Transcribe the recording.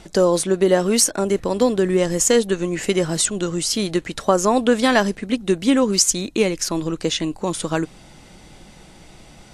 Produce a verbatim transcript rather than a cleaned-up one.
quatorze, le Bélarus, indépendante de l'U R S S, devenue fédération de Russie depuis trois ans, devient la République de Biélorussie et Alexandre Loukachenko en sera le